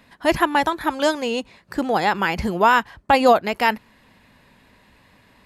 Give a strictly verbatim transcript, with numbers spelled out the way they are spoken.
เฮ้ยทำไมต้องทำเรื่องนี้คือหมวยอะหมายถึงว่าประโยชน์ในการ